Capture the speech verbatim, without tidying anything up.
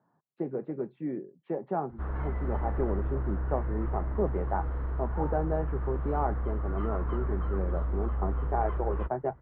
这个这个剧这这样子后续的话，对我的身体造成的影响特别大。啊，不单单是说第二天可能没有精神之类的，可能长期下来之后，我就发现